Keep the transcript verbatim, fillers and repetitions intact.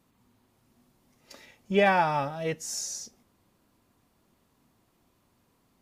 Yeah, it's